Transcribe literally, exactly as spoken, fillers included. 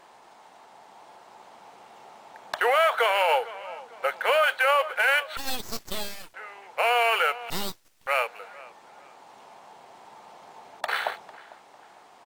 To alcohol, the cause of and all of problems.